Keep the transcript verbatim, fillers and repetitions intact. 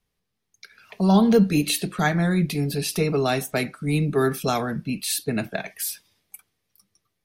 Along the beach the primary dunes are stabilized by green birdflower and beach spinifex.